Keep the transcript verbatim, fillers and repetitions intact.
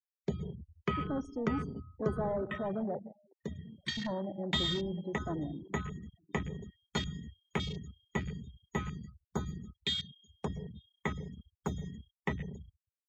So students, as I tell them at home and to read the summary.